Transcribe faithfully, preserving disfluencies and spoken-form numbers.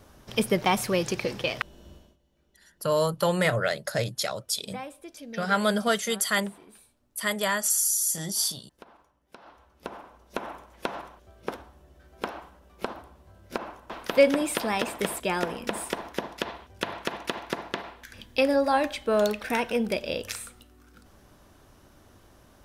is the best way to cook it. 都都没有人可以交接，就他们会去参参加实习。Thinly slice the scallions. In a large bowl, crack in the eggs.